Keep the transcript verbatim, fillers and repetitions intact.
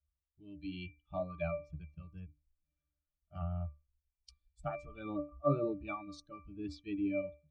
will be hollowed out instead of filled in. Uh, so that's a little, a little beyond the scope of this video.